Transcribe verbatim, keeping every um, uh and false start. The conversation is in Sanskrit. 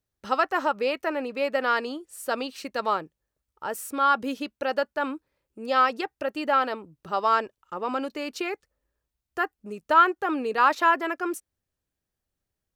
भवतः वेतननिवेदनानि समीक्षितवान्, अस्माभिः प्रदत्तं न्याय्यप्रतिदानं भवान् अवमनुते चेत् तत् नितान्तं निराशाजनकं स्यात्।